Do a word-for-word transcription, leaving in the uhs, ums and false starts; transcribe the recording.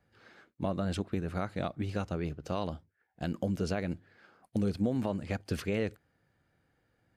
Maar dan is ook weer de vraag, ja, wie gaat dat weer betalen? En om te zeggen, onder het mom van, je hebt de vrije